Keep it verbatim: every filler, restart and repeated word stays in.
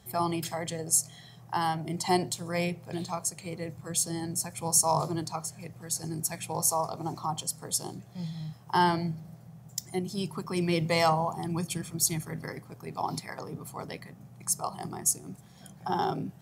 felony charges, um, intent to rape an intoxicated person, sexual assault of an intoxicated person, and sexual assault of an unconscious person. Mm-hmm. um, and he quickly made bail and withdrew from Stanford very quickly, voluntarily, before they could expel him, I assume. Okay. Um,